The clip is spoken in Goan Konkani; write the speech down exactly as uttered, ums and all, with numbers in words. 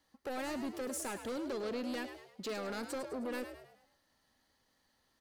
पोळ्या भितर सांठोवन दवरिल्ल्या जेवणाचो उगडास